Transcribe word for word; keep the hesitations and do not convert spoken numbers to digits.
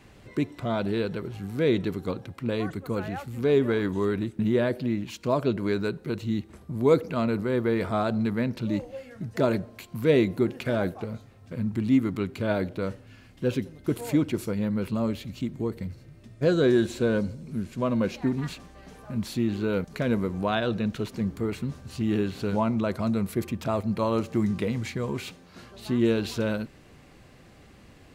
Big part here that was very difficult to play because it's very, very wordy. He actually struggled with it, but he worked on it very, very hard and eventually got a very good character and believable character. There's a good future for him as long as he keeps working. Heather is, uh, is one of my students, and she's uh, kind of a wild, interesting person. She has uh, won like one hundred fifty thousand dollars doing game shows. She has uh,